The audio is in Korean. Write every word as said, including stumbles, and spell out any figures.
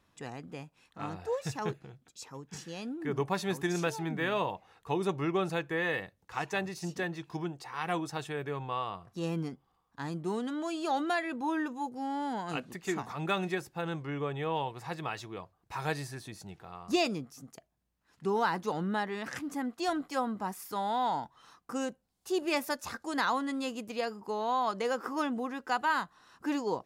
줘야 돼. 어, 아. 또 샤오, 샤오치엔. 그 노파심에서 드리는 말씀인데요. 거기서 물건 살 때 가짜인지 진짜인지 구분 잘하고 사셔야 돼요, 엄마. 얘는. 아니 너는 뭐 이 엄마를 뭘로 보고. 아, 특히 그 관광지에서 파는 물건이요. 사지 마시고요. 바가지 쓸 수 있으니까. 얘는 진짜. 너 아주 엄마를 한참 띄엄띄엄 봤어. 그 티비에서 자꾸 나오는 얘기들이야 그거. 내가 그걸 모를까 봐. 그리고